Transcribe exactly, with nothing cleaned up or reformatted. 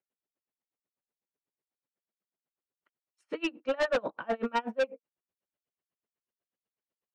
Sí, claro, además de